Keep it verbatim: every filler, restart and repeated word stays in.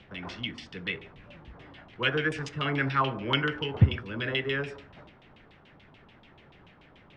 things used to be. Whether this is telling them how wonderful pink lemonade is,